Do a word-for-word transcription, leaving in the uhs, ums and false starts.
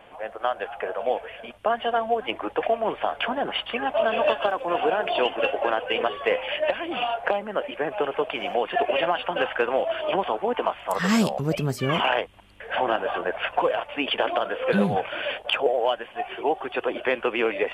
イベントなんですけれども、一般社団法人グッドコモンズさん、去年のしちがつなのかからこのブランチオフで行っていまして、だいいっかいめのイベントの時にもちょっとお邪魔したんですけれども、日本さん覚えてます？その時の。はい、覚えてますよ。はい、そうなんですよね。すっごい暑い日だったんですけれども、うん、今日はですね、すごくちょっとイベント日和で